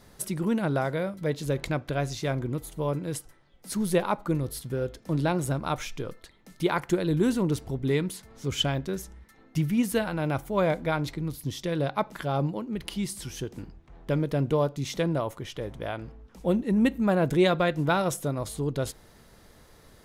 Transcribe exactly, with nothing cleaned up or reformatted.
Dass die Grünanlage, welche seit knapp dreißig Jahren genutzt worden ist, zu sehr abgenutzt wird und langsam abstirbt. Die aktuelle Lösung des Problems, so scheint es, die Wiese an einer vorher gar nicht genutzten Stelle abgraben und mit Kies zu schütten, damit dann dort die Stände aufgestellt werden. Und inmitten meiner Dreharbeiten war es dann auch so, dass